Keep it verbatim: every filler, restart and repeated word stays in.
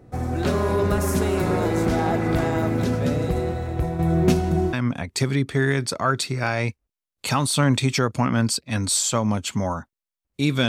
Activity periods, R T I, counselor and teacher appointments, and so much more. Even